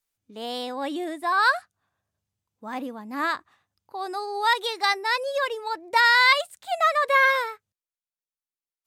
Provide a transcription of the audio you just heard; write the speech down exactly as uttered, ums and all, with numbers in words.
礼を言うぞ。我はな、このお揚げが何よりも大好きなのだ。